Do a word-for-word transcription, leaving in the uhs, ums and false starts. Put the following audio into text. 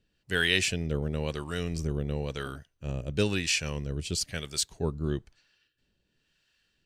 variation. There were no other runes. There were no other uh, abilities shown. There was just kind of this core group.